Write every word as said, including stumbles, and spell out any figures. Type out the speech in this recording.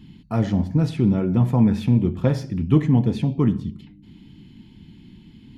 Agence nationale d'information de presse et de documentation politique.